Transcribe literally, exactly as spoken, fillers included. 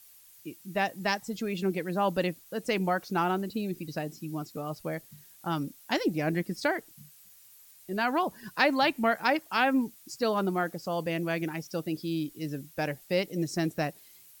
that that situation will get resolved. But if, let's say, Mark's not on the team, if he decides he wants to go elsewhere, um, I think DeAndre could start in that role. I like Mark. I, I'm still on the Marc Gasol bandwagon. I still think he is a better fit in the sense that